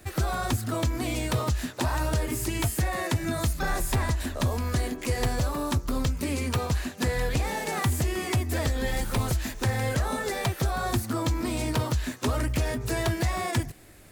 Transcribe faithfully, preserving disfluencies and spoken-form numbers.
Conmigo, a ver si se nos pasa o me quedo contigo. Debieras irte lejos, pero lejos conmigo, porque tenerte